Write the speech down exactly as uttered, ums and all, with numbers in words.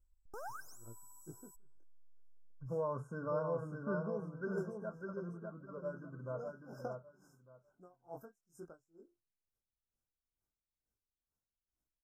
Wow, c'est vraiment le Non, en fait, ce qui s'est passé,